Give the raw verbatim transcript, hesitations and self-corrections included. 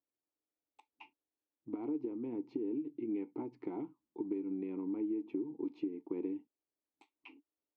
Baraja me acel i nge pac car obedo nino ma yecu ocung kwede.